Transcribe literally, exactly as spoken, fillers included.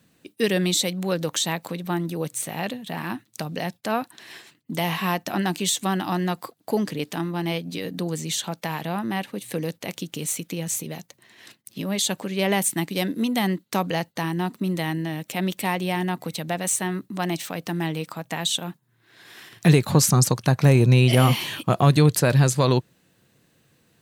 öröm és egy boldogság, hogy van gyógyszer rá, tabletta, de hát annak is van, annak konkrétan van egy dózis határa, mert hogy fölötte kikészíti a szívet. Jó, és akkor ugye lesznek, ugye minden tablettának, minden kemikáliának, hogyha beveszem, van egyfajta mellékhatása. Elég hosszan szokták leírni így a, a, a gyógyszerhez való